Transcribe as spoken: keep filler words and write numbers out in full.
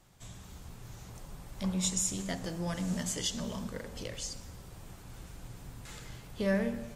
And you should see that the warning message no longer appears. Here,